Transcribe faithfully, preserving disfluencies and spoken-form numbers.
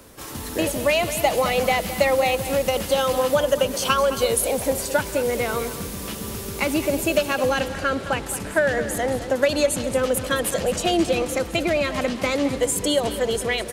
These ramps that wind up their way through the dome were one of the big challenges in constructing the dome. As you can see, they have a lot of complex curves, and the radius of the dome is constantly changing, so figuring out how to bend the steel for these ramps